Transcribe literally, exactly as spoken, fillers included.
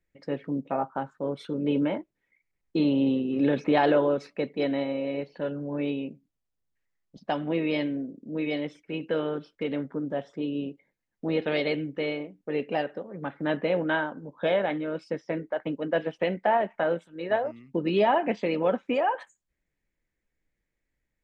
Esto es un trabajazo sublime y los diálogos que tiene son muy, están muy bien, muy bien escritos, tiene un punto así muy irreverente, porque claro, tú, imagínate una mujer, años sesenta, cincuenta, sesenta, Estados Unidos, Ujú. judía, que se divorcia